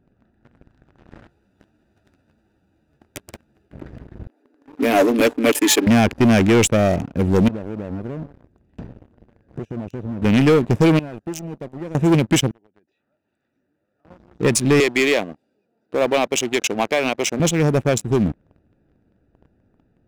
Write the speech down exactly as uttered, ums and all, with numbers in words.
Για να δούμε, έχουμε έρθει σε μια ακτίνα γύρω στα εβδομήντα ογδόντα μέτρα. Πόσο μας έχουμε τον ήλιο και θέλουμε να ελπίζουμε ότι τα πουλιά θα φύγουν πίσω από το κοτέτσι. Έτσι λέει η εμπειρία μου. Τώρα μπορώ να πέσω και έξω. Μακάρι να πέσω μέσα και θα τα ευχαριστηθούμε.